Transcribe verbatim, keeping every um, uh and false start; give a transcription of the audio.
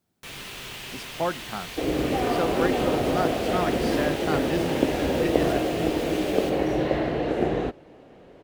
It's party time. Celebration. It's not, it's not like a sad time. This is